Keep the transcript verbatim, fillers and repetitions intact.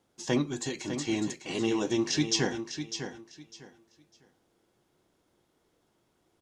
think that it contained any living creature.